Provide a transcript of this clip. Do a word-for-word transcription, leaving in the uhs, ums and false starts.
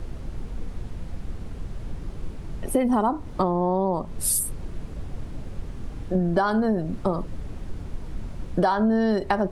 센 사람? 어, 나는, 어, 나는 약간